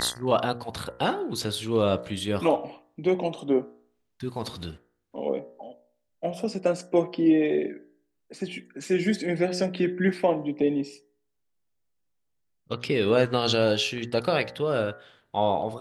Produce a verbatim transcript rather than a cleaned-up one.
se joue à un contre un ou ça se joue à plusieurs? Non, deux contre deux. Deux contre deux. Ouais. En en soi, c'est un sport qui est... C'est c'est juste une version qui est plus fun du tennis. Ok, ouais, non, je, je suis d'accord avec toi. euh, En, en